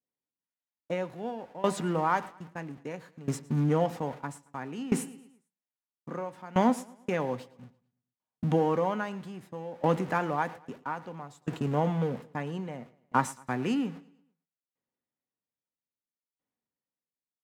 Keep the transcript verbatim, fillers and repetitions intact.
Εγώ ως ΛΟΑΤΚΙ καλλιτέχνης νιώθω ασφαλής? Προφανώς και όχι. Μπορώ να εγγυηθώ ότι τα ΛΟΑΤΚΙ άτομα στο κοινό μου θα είναι ασφαλή?